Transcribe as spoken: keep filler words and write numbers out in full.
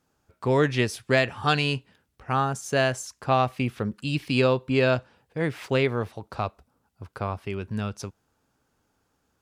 Gorgeous red honey, processed coffee from Ethiopia. Very flavorful cup of coffee with notes of